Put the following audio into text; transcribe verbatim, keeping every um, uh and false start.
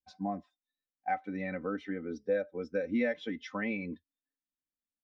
month after the anniversary of his death was that he actually trained